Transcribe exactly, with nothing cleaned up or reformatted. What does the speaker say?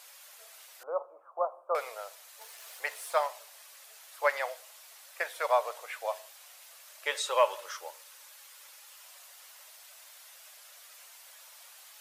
L'heure du choix sonne. Médecin, soignant, quel sera votre choix? Quel sera votre choix?